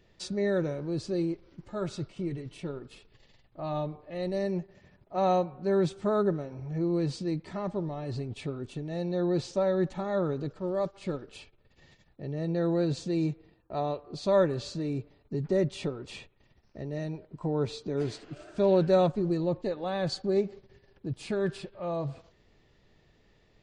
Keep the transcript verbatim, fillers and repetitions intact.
Smyrna was the persecuted church. Um, and then uh, there was Pergamon, who was the compromising church. And then there was Thyatira, the corrupt church. And then there was the uh, Sardis, the, the dead church. And then, of course, there's Philadelphia we looked at last week, the church of